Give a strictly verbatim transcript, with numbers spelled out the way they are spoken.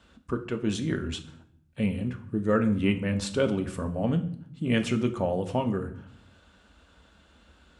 pricked up his ears, and, regarding the ape-man steadily for a moment, he answered the call of hunger.